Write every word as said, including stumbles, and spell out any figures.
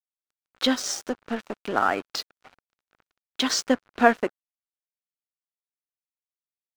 just the perfect light, just the perfect